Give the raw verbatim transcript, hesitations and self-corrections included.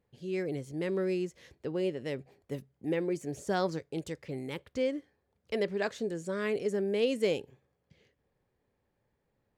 here in his memories, the way that the, the memories themselves are interconnected. And the production design is amazing.